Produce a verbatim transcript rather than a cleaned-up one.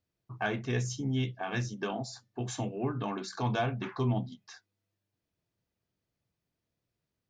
a été assigné à résidence pour son rôle dans le scandale des commandites.